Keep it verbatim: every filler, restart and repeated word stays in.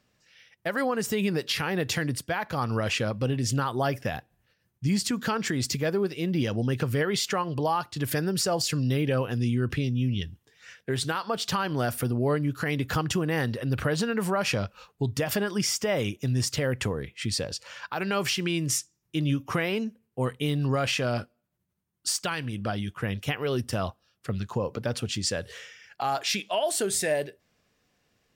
Everyone is thinking that China turned its back on Russia, but it is not like that. These two countries, together with India, will make a very strong bloc to defend themselves from NATO and the European Union. There's not much time left for the war in Ukraine to come to an end, and the president of Russia will definitely stay in this territory, she says. I don't know if she means in Ukraine or in Russia, stymied by Ukraine. Can't really tell from the quote, but that's what she said. Uh, she also said